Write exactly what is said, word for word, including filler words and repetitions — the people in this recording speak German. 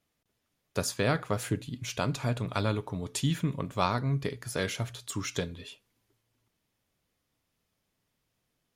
Das Werk war für die Instandhaltung aller Lokomotiven und Wagen der Gesellschaft zuständig.